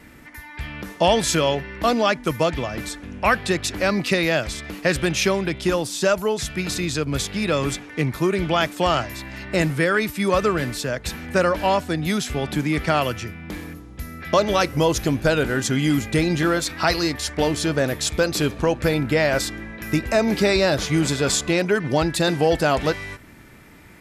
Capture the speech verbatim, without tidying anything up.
Also, unlike the bug lights, Arctic's M K S has been shown to kill several species of mosquitoes, including black flies, and very few other insects that are often useful to the ecology. Unlike most competitors who use dangerous, highly explosive, and expensive propane gas, the M K S uses a standard one ten volt outlet